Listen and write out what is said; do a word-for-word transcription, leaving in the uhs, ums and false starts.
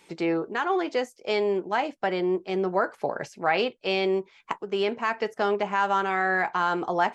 to do, not only just in life, but in, in the workforce, right? In the impact it's going to have on our um, election